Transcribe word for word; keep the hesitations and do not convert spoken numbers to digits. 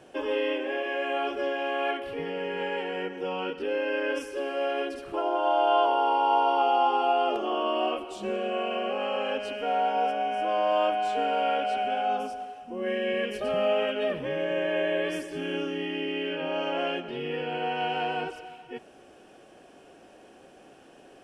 In the air there came the distant call of church bells, of church bells. We turn hastily and yet